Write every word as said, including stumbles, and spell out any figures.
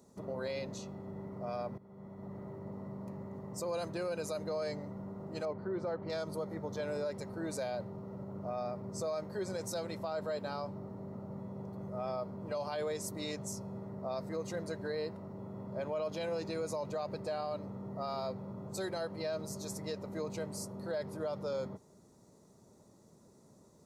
more range. Um, so what I'm doing is I'm going, you know, cruise R P Ms, what people generally like to cruise at. Um, so I'm cruising at seventy-five right now. Um, you know, highway speeds, uh, fuel trims are great. And what I'll generally do is I'll drop it down uh, certain R P Ms just to get the fuel trims correct throughout the